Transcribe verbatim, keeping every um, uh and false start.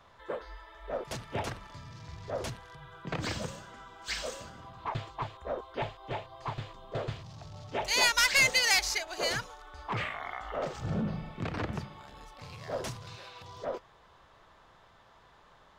Damn, I can't do that shit with him.